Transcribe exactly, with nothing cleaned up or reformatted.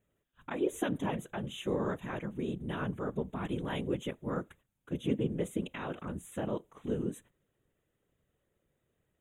Are you sometimes unsure of how to read nonverbal body language at work? Could you be missing out on subtle clues?